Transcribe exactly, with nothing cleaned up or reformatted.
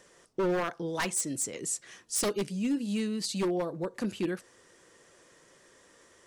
or licenses. So if you used your work computer